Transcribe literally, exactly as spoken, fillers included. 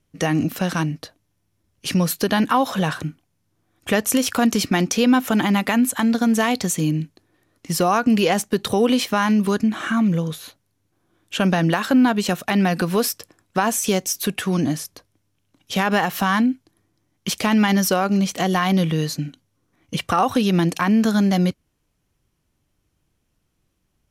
Gedanken verrannt. Ich musste dann auch lachen. Plötzlich konnte ich mein Thema von einer ganz anderen Seite sehen. Die Sorgen, die erst bedrohlich waren, wurden harmlos. Schon beim Lachen habe ich auf einmal gewusst, was jetzt zu tun ist. Ich habe erfahren, ich kann meine Sorgen nicht alleine lösen. Ich brauche jemand anderen, der mit